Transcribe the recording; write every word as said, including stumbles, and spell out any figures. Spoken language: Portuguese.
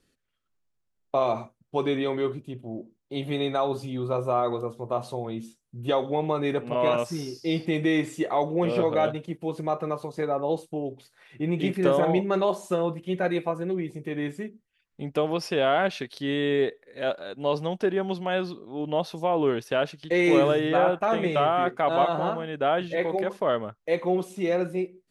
Ah, poderiam meio que, tipo, envenenar os rios, as águas, as plantações, de alguma maneira, porque assim, Nossa. entendesse alguma jogada Aham. em que fosse matando a sociedade aos poucos e ninguém fizesse a Então, mínima noção de quem estaria fazendo isso, entendesse? então você acha que é, nós não teríamos mais o nosso valor? Você acha que, tipo, ela ia tentar Exatamente. acabar com a Aham. humanidade de É qualquer como, forma? é como se elas